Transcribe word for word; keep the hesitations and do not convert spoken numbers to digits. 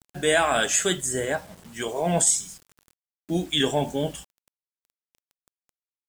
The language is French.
Albert Schweitzer du Raincy, où il rencontre